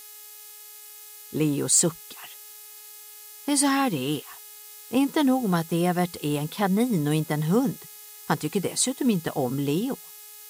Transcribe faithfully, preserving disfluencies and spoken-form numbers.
Leo suckar. Det är så här det är. Inte nog med att Evert är en kanin och inte en hund. Han tycker dessutom inte om Leo.